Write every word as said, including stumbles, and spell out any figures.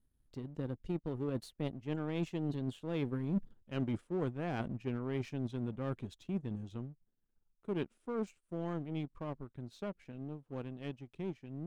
that a people who had spent generations in slavery, and before that generations in the darkest heathenism, could at first form any proper conception of what an education